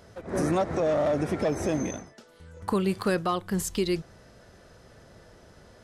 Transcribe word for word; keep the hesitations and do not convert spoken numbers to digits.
It's not a difficult thing. Koliko je balkanski region